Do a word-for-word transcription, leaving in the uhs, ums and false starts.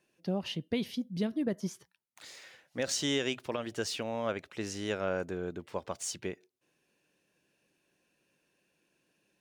chez Payfit. Bienvenue Baptiste. Merci Eric pour l'invitation, avec plaisir de, de pouvoir participer.